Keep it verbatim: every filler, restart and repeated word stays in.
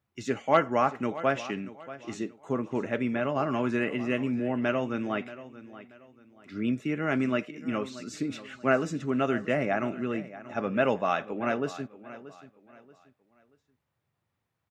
Is it hard rock? No question. Is it quote unquote heavy metal? I don't know. Is it is it any more metal than like Dream Theater? I mean, like, you know, when I listen to Another Day, I don't really have a metal vibe, but when I listen, when I listen, when I listen.